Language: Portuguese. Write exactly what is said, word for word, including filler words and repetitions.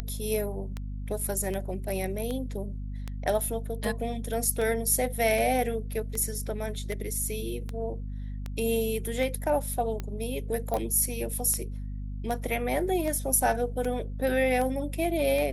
que eu tô fazendo acompanhamento, ela falou que eu tô com um transtorno severo, que eu preciso tomar antidepressivo. E do jeito que ela falou comigo, é como se eu fosse uma tremenda irresponsável por, um, por eu não querer